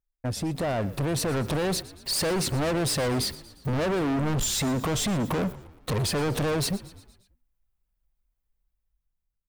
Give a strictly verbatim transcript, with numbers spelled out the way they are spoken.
La cita al tres cero tres, seis nueve seis, nueve uno cinco cinco, tres cero tres,